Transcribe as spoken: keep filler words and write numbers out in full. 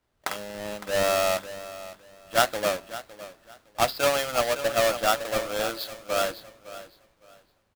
and uh, Jackalope. I still don't even know what the hell a jackalope is, but